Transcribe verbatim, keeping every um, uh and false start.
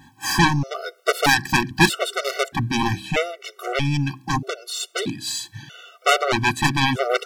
from the fact that this was going to have to be a huge green open space. By the way, that's how they even went